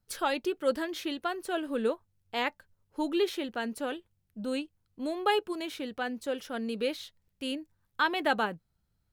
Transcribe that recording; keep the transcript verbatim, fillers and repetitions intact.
ছয়টি প্রধান শিল্পাঞ্চল হল এক হুগলি শিল্পাঞ্চল, দুই মুম্বই পুনে শিল্পাঞ্চল সন্নিবেশ, তিন আমেদাবাদ।